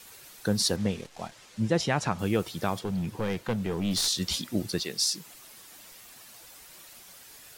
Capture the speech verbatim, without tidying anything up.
跟审美有关。你在其他场合也有提到说你会更留意实体物这件事。